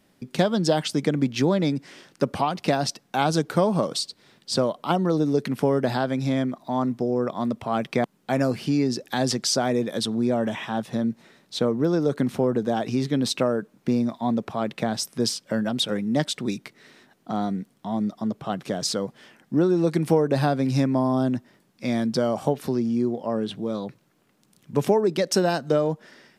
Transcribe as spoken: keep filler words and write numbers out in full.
Kevin's actually going to be joining the podcast as a co-host. So I'm really looking forward to having him on board on the podcast. I know he is as excited as we are to have him. So really looking forward to that. He's going to start being on the podcast this, or I'm sorry, next week um, on, on the podcast. So really looking forward to having him on, and uh, hopefully you are as well. Before we get to that, though,